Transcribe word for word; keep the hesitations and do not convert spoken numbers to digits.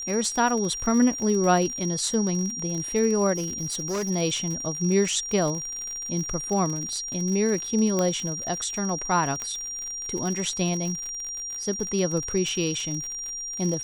Aristotle was permanently right in assuming the inferiority and subordination of mere skill in performance and mere accumulation of external products to understanding, sympathy of appreciation, and the